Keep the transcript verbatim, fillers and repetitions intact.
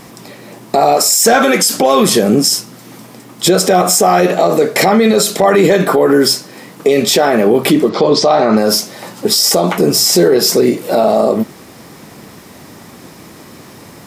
uh, seven explosions just outside of the Communist Party headquarters in China. We'll keep a close eye on this. There's something seriously... Uh,